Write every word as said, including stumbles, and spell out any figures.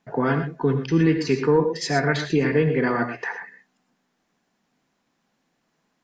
Kontsuletxeko sarraskiaren grabaketa.